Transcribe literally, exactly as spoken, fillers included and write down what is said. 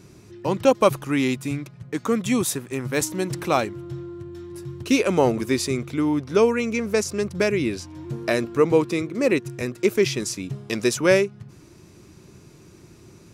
on top of creating a conducive investment climate. Key among this include lowering investment barriers and promoting merit and efficiency. In this way,